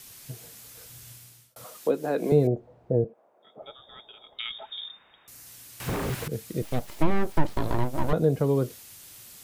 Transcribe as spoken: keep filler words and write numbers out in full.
What that means is if, if I'm not in trouble with